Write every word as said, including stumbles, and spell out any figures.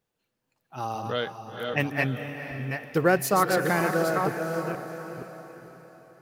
Uh, right. Yeah. And and the Red Sox are kind of the, the